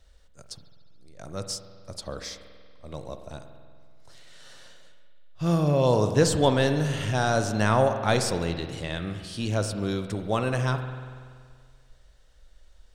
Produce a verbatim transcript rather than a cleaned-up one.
That's, yeah, that's, that's harsh. I don't love that. Oh, this woman has now isolated him. He has moved one and a half